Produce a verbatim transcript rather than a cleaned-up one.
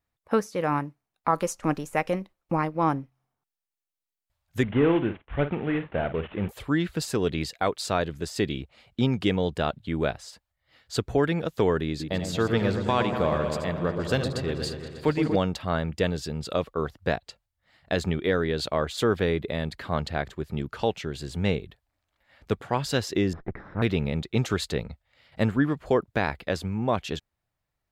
Posted on August twenty-second, Y one. The Guild is presently established in three facilities outside of the city in Gimel dot U S, supporting authorities and serving as bodyguards and representatives for the one-time denizens of Earth Bet, as new areas are surveyed and contact with new cultures is made. The process is exciting and interesting, and we report back as much as